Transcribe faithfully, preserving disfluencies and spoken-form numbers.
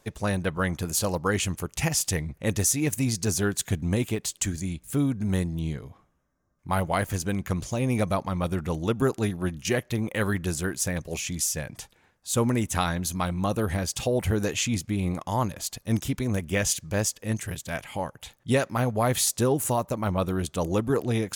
they planned to bring to the celebration for testing and to see if these desserts could make it to the food menu. My wife has been complaining about my mother deliberately rejecting every dessert sample she sent. So many times, my mother has told her that she's being honest and keeping the guest's best interest at heart. Yet my wife still thought that my mother is deliberately